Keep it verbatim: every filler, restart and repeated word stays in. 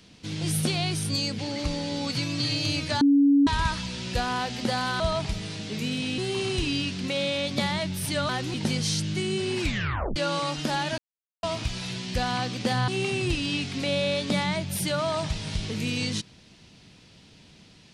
Здесь не будем никогда, когда век меняет все. Видишь ты, все хорошо, когда век меняет все. Вижу.